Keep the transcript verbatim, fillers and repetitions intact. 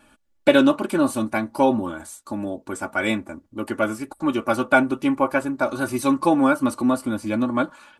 Pero no porque no son tan cómodas como pues aparentan. Lo que pasa es que como yo paso tanto tiempo acá sentado, o sea, sí son cómodas, más cómodas que una silla normal,